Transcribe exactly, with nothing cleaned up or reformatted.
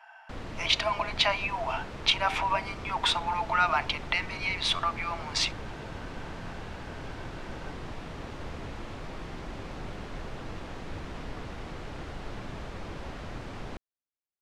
Ekitongole kya U A kirafubanye nnyo okusobola okulaba nti eddembe ly'ebisolo by'omu nsiko